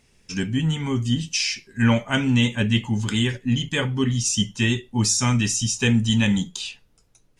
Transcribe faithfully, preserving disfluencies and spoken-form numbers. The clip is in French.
de Bunimitovitch l'ont amené à découvrir l'hyperbolicité au sein des systèmes dynamiques.